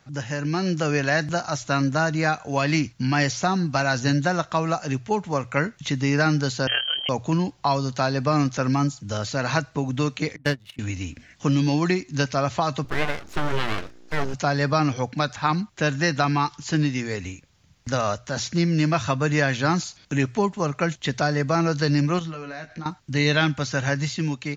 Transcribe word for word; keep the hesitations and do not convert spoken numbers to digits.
د هرمند د ولایت د استانداریا والی مایسام برازنده له قوله ریپورت ورکړ چې د ایران د سر حکومت او د طالبانو ترمنځ د سرحد پوګدو کې ډز شوې دي. خو نوموړي د تلفاتو په اړه د طالبانو حکومت هم تر دې دمه څه نه دی ویلي. د تسنیم نیمه خبري اژانس ریپورت ورکړ چې طالبانو د نیمروز ولایت نه د ایران په سرحدي سیمو کې